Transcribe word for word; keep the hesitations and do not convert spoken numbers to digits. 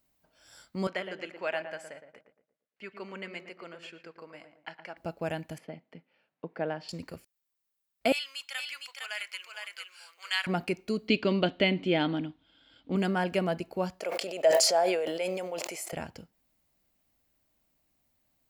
Modello del quarantasette, più comunemente conosciuto come A K quarantasette o Kalashnikov. È il mitra più popolare del mondo, un'arma che tutti i combattenti amano, un'amalgama di quattro chili d'acciaio e legno multistrato.